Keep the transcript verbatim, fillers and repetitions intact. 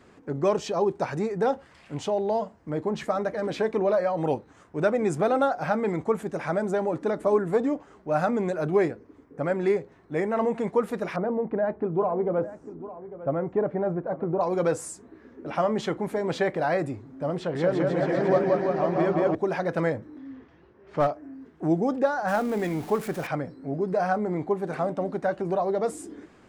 الجرش او التحديق ده ان شاء الله ما يكونش في عندك اي مشاكل ولا اي امراض. وده بالنسبه لنا اهم من كلفه الحمام زي ما قلت لك في اول الفيديو، واهم من الادويه. تمام ليه؟ لان انا ممكن كلفه الحمام ممكن اكل دور عويجه بس. تمام كده، في ناس بتاكل دور عويجه بس، الحمام مش هيكون فيه اي مشاكل عادي. تمام شغال الحمام كل حاجه تمام. فوجود ده اهم من كلفه الحمام، وجود ده اهم من كلفه الحمام. انت ممكن تاكل دور عويجه بس